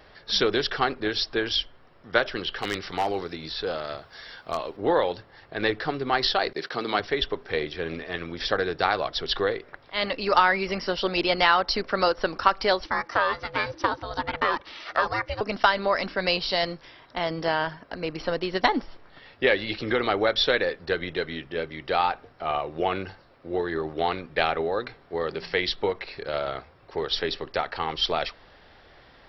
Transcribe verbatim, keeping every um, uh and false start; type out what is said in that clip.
So there's con there's there's veterans coming from all over these uh, uh, world, and they've come to my site. They've come to my Facebook page, and and we've started a dialogue. So it's great. And you are using social media now to promote some Cocktails for a Cause events. Tell us a little bit about uh, where people can find more information and uh, maybe some of these events. Yeah, you can go to my website at w w w dot one warrior one dot org or the Facebook, uh, of course, facebook dot com slash